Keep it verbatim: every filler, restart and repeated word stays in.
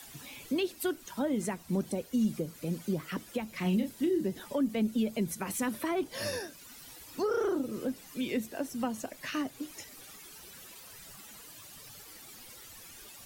Nicht so toll, sagt Mutter Igel, denn ihr habt ja keine Flügel. Und wenn ihr ins Wasser fallt, brrr, wie ist das Wasser kalt.